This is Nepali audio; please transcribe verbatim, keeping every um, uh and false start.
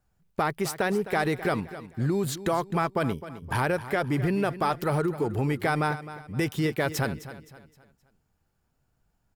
पाकिस्तानी कार्यक्रम लुज टकमा पनि भारतका विभिन्न पात्रहरूको भूमिकामा देखिएका छन्।